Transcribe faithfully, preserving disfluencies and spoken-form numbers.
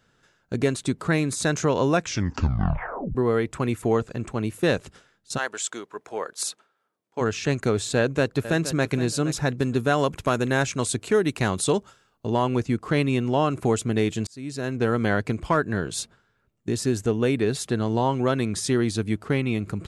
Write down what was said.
against Ukraine's Central Election Commission, February twenty-fourth and twenty-fifth, Cyberscoop reports. Poroshenko said that defense mechanisms had been developed by the National Security Council, along with Ukrainian law enforcement agencies and their American partners. This is the latest in a long-running series of Ukrainian complaints